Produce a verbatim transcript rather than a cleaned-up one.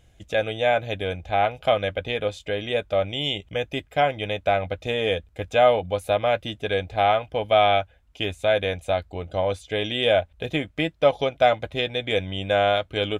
ที่จะอนุญาตให้เดินทางเข้าในประเทศออสเตรเลียตอนนี้แม้ติดค้างอยู่ในต่างประเทศเขาเจ้าบ่สามารถที่จะเดินทางเพราะว่าเขตชายแดนสากลของออสเตรเลียได้ถูกปิดต่อคนต่างประเทศในเดือนมีนาเพื่อลด